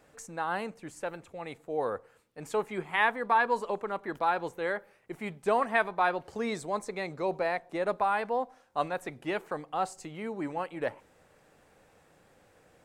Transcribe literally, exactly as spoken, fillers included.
nine through seven twenty-four. And so if you have your Bibles, open up your Bibles there. If you don't have a Bible, please, once again, go back, get a Bible. Um, that's a gift from us to you. We want you to